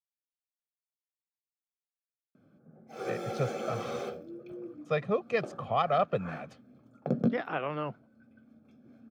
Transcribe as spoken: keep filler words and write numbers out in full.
It's just, ugh. It's like, who gets caught up in that? Yeah, I don't know.